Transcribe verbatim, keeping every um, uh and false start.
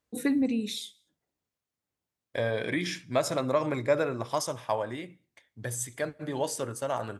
وفيلم ريش. آآ ريش مثلًا رغم الجدل اللي حصل حواليه، بس كان بيوصّل رسالة عن